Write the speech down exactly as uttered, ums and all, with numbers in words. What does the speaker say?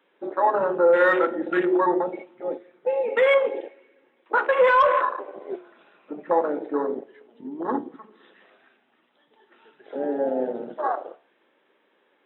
corner in there that you see where much is going. Me, me, nothing else. The corner is going. Mm-hmm. And